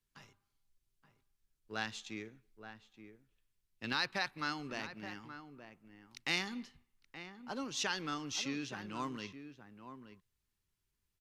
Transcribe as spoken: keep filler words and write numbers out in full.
last year, last year. And I pack my own bag now. I pack my own bag now. And, and I don't shine my own shoes. I, I normally, shoes I normally